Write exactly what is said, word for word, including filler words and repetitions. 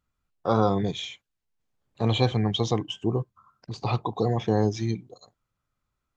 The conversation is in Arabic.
آه ماشي. أنا شايف إن مسلسل الأسطورة يستحق القائمة في هذه